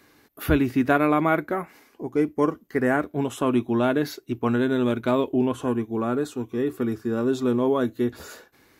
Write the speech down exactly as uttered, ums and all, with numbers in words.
felicitar a la marca, ¿ok?, por crear unos auriculares y poner en el mercado unos auriculares, ¿ok? Felicidades Lenovo, hay que